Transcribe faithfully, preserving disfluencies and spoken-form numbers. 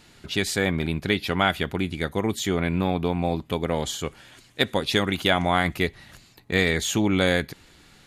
C S M, l'intreccio mafia, politica, corruzione, nodo molto grosso. E poi c'è un richiamo anche eh, sul